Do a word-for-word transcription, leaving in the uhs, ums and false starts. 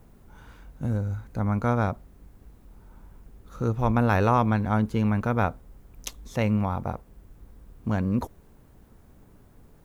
เออแต่มันก็แบบคือพอมันหลายรอบมันเอาจริงๆมันก็แบบเซ็งว่ะแบบเหมือน